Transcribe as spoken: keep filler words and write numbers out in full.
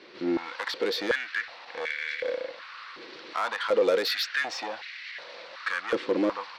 el expresidente eh, ha dejado la resistencia que había formado